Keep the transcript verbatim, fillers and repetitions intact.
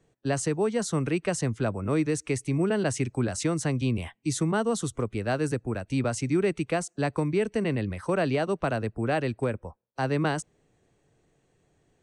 Las cebollas son ricas en flavonoides que estimulan la circulación sanguínea, y sumado a sus propiedades depurativas y diuréticas, la convierten en el mejor aliado para depurar el cuerpo. Además,